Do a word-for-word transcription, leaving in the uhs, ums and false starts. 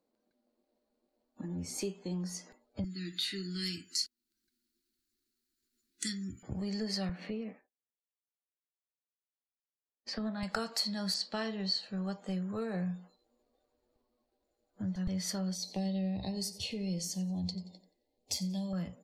when we see things in their true light, then we lose our fear. So when I got to know spiders for what they were, when I saw a spider, I was curious, I wanted to know it.